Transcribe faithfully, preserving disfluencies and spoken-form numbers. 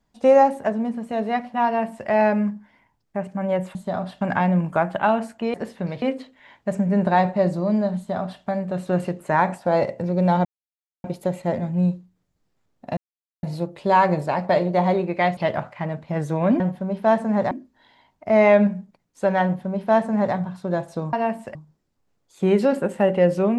Ich sehe das, also mir ist das ja sehr klar, dass, ähm, dass man jetzt ja auch von einem Gott ausgeht. Das ist für mich das mit den drei Personen, das ist ja auch spannend, dass du das jetzt sagst, weil so genau habe ich das halt noch nie so klar gesagt, weil der Heilige Geist ist halt auch keine Person. Und für mich war es dann halt, ähm, sondern für mich war es dann halt einfach so, dass so, dass Jesus ist halt der Sohn